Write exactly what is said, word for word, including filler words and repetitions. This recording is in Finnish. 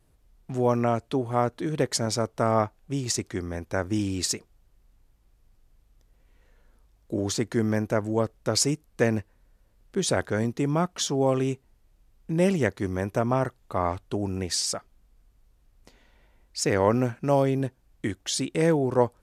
vuonna tuhatyhdeksänsataaviisikymmentäviisi. kuusikymmentä vuotta sitten pysäköintimaksu oli neljäkymmentä markkaa tunnissa. Se on noin yksi euro